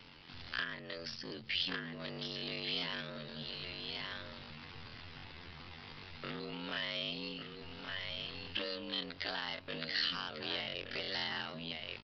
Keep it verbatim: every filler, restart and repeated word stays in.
อ่านหนังสือพิมพ์วันนี้หรือยังมีหรือยังรู้ไหมรู้ไหมเรื่องนั้นกลายเป็นข่าวใหญ่ไปแล้วใหญ่